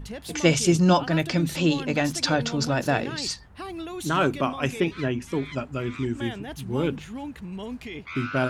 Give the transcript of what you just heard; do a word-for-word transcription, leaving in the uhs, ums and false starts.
this is not going to compete against titles like those. No, but I think they thought that those movies would be better